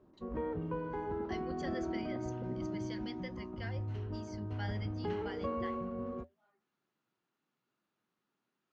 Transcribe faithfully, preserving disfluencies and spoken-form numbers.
Hay muchas despedidas, especialmente entre Kyle y su padre Jim Valentine.